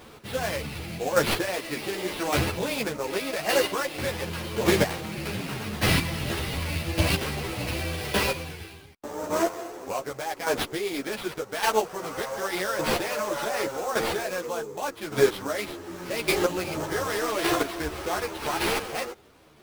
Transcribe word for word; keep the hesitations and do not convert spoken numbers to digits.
Say, Morissette continues to run clean in the lead ahead of Greg Pickett. We'll be back. Welcome back on Speed. This is the battle for the victory here in San Jose. Morissette has led much of this race, taking the lead very early from his fifth start. It's